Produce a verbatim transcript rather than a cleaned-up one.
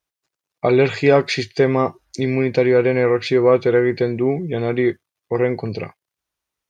Alergiak sistema immunitarioaren erreakzio bat eragiten du janari horren kontra.